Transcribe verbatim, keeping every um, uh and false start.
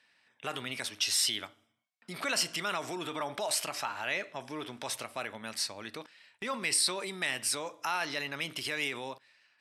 la domenica successiva. In quella settimana ho voluto però un po' strafare, ho voluto un po' strafare come al solito, e ho messo in mezzo agli allenamenti che avevo